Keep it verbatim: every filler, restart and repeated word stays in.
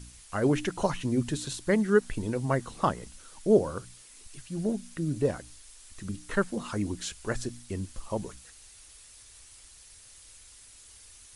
I wish to caution you to suspend your opinion of my client, or, if you won't do that, to be careful how you express it in public.